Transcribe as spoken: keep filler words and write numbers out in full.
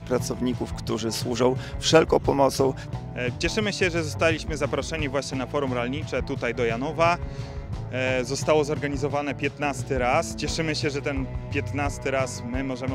pracowników, którzy służą wszelką pomocą. Cieszymy się, że zostaliśmy zaproszeni właśnie na forum rolnicze tutaj do Janowa. Zostało zorganizowane piętnasty raz. Cieszymy się, że ten piętnasty raz my możemy